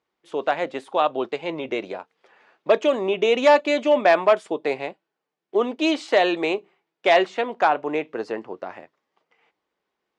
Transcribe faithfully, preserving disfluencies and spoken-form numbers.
होता है जिसको आप बोलते हैं निडेरिया। बच्चों निडेरिया के जो मेंबर्स होते हैं उनकी सेल में कैल्शियम कार्बोनेट प्रेजेंट होता है।